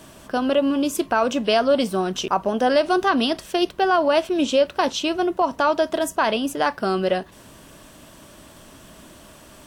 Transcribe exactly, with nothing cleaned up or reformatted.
Câmara Municipal de Belo Horizonte, aponta levantamento feito pela U F M G Educativa no portal da Transparência da Câmara.